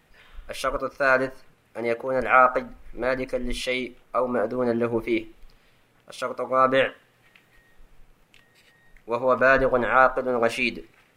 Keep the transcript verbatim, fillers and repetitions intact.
الشرط الثالث أن يكون العاقد مالكا للشيء أو مأذونا له فيه. الشرط الرابع وهو بالغ عاقل رشيد.